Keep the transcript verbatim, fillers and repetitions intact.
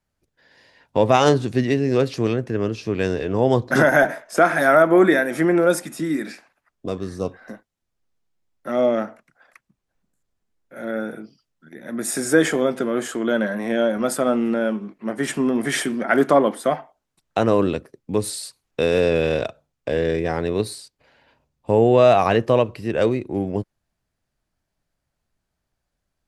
هو فعلا في ايدك دلوقتي شغلانه اللي ملوش شغلانه، لان هو مطلوب. صح، يعني انا بقول يعني في منه ناس كتير. ما بالظبط. اه. آه، بس ازاي شغلانه ملوش شغلانه؟ يعني هي مثلا آه، مفيش مفيش عليه طلب، صح؟ انا اقول لك بص، آه آه يعني بص، هو عليه طلب كتير قوي،